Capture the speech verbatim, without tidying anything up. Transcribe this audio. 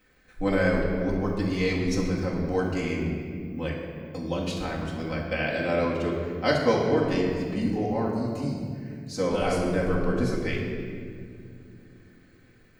When I worked at E A, we sometimes have a board game, like a lunchtime or something like that, and I'd always joke, I spell board game as B O R E D, so nice. I would never participate.